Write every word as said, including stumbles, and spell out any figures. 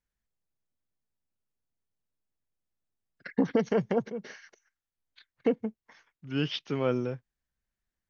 Büyük ihtimalle.